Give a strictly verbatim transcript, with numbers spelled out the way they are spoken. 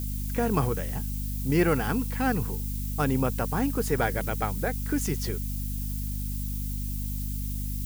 नमस्कार महोदया, मेरो नाम खान हो अनि म तपाईँको सेवा गर्न पाउँदा खुसी छु।